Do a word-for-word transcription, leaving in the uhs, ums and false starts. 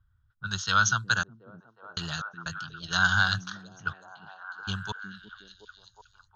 donde se basan para la creatividad, los tiempos